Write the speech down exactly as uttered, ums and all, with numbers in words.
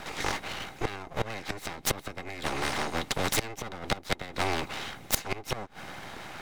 那我也很想做这个内容，我我今天做的我都觉得都有成就。